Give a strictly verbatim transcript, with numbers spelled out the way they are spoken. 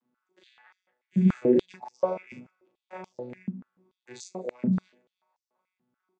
Il fallait du courage, un homme, et sans rêve.